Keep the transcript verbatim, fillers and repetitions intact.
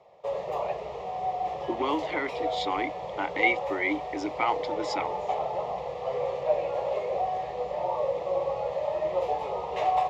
The World Heritage Site at Avebury is about to the south.